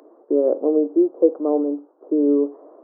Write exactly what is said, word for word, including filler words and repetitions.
Spirit when we do take moments to